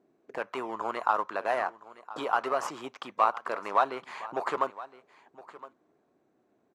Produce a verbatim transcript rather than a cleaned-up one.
करते उन्होंने आरोप लगाया कि आदिवासी हित की बात करने वाले मुख्यमंत्री मुख्यमंत्री